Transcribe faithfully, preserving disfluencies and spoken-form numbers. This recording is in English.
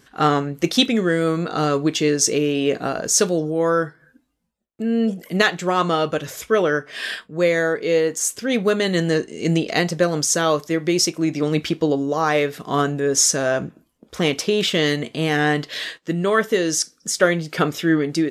Um, the Keeping Room, uh, which is a uh, Civil War, mm, not drama, but a thriller, where it's three women in the in the antebellum South. They're basically the only people alive on this uh, plantation, and the North is starting to come through and do